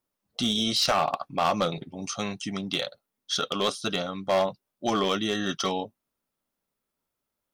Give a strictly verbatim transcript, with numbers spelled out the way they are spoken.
第一下马蒙农村居民点是俄罗斯联邦沃罗涅日州